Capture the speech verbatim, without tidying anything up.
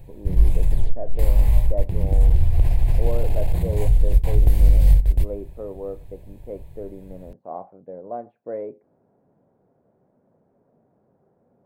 leave, they can set their own schedule, or let's say if they're thirty minutes late for work, they can take thirty minutes off of their lunch break.